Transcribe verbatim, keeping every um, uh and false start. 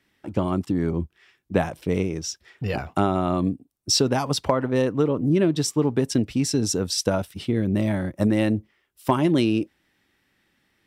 gone through that phase. Yeah. Um, so that was part of it. Little, you know, just little bits and pieces of stuff here and there. And then finally,